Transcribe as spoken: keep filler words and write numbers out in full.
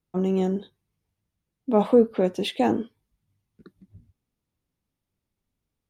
var sjuksköterskan.